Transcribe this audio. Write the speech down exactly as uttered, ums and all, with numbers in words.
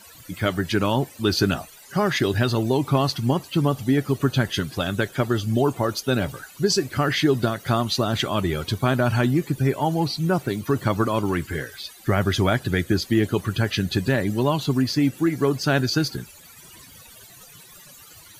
The coverage at all? Listen up. CarShield has a low-cost month-to-month vehicle protection plan that covers more parts than ever. Visit carshield.com slash audio to find out how you can pay almost nothing for covered auto repairs. Drivers who activate this vehicle protection today will also receive free roadside assistance.